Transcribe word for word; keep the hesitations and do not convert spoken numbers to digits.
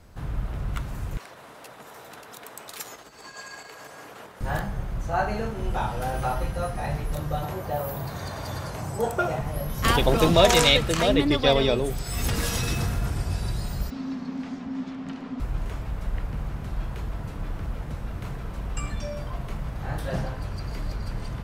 Hả? Xóa cái lúc bảo là bảo cái có cái thì không báo đâu. Chỉ còn tướng mới cho em, tướng mới thì chưa chơi bao giờ luôn.